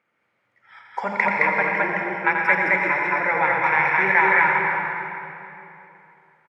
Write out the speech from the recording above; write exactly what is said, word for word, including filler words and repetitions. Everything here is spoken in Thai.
คนขับรถบรรทุกมักจะหยุดพักระหว่างทางที่ร้าน